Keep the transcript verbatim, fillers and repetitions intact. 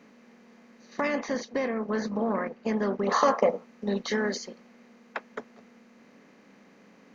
Francis Bitter was born in the Weehawken, New Jersey.